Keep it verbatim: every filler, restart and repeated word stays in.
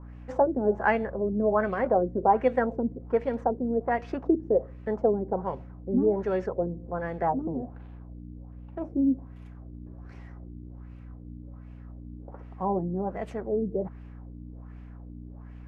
Some dogs, I know, know one of my dogs, if I give them some, give him something like that, she keeps it until I come home. And mm-hmm. he enjoys it when, when I'm back home. Hi, sweetie. Oh, I know, that's a really good